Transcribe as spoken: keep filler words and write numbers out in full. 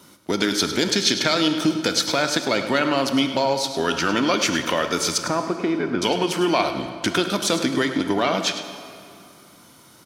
Whether it's a vintage Italian coupe that's classic like Grandma's meatballs or a German luxury car that's as complicated as Oma's rouladen to cook up something great in the garage,